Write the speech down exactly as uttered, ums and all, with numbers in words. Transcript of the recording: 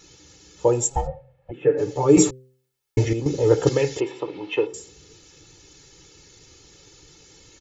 For instance, we should employees Mandarin and recommend places of interest.